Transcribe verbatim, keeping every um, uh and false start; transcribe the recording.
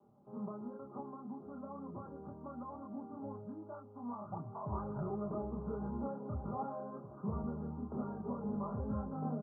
Bei mir bekommt man gute Laune, bei dir kriegt man Laune, gute Musik anzumachen. Junge, was du für eine Scheiße treibst, Crime ist die Zeit, soll die meiner sein.